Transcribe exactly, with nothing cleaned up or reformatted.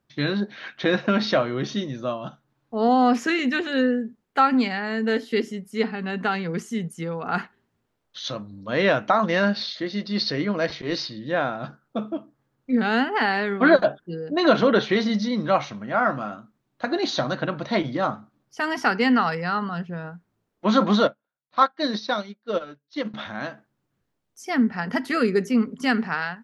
全是全是那种小游戏，你知道吗？哦，所以就是当年的学习机还能当游戏机玩。什么呀？当年学习机谁用来学习呀？原来如不是此，那个时候的学习机，你知道什么样吗？它跟你想的可能不太一样。像个小电脑一样吗？是不是不是，它更像一个键盘。键盘，它只有一个键键盘。